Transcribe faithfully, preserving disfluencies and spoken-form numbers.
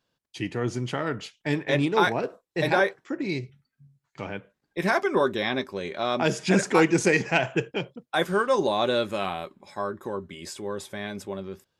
Cheetor's in charge. And and, and you know I, what? It and I pretty go ahead. It happened organically. Um, I was just going I, to say that. I've heard a lot of uh, hardcore Beast Wars fans. One of the